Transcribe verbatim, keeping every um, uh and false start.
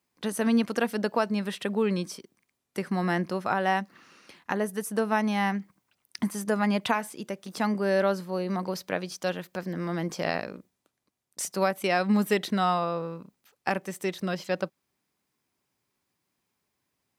czasami nie potrafię dokładnie wyszczególnić tych momentów, ale, ale zdecydowanie, zdecydowanie czas i taki ciągły rozwój mogą sprawić to, że w pewnym momencie sytuacja muzyczno-artystyczno-światopoglądowa